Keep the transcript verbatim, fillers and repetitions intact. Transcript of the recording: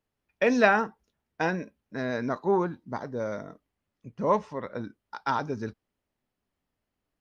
إلا أن آآ نقول بعد توفُّر ال أعدد ال